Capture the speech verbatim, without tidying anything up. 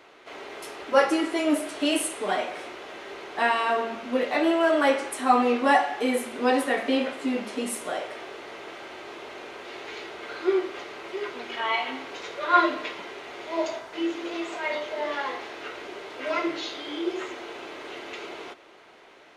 What do things taste like? Um, would anyone like to tell me what is what is their favorite food taste like? Okay. Um, well, these taste like uh, warm cheese.